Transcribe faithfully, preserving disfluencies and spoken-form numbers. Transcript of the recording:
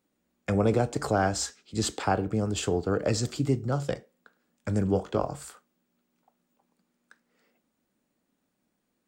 And when I got to class, he just patted me on the shoulder as if he did nothing and then walked off.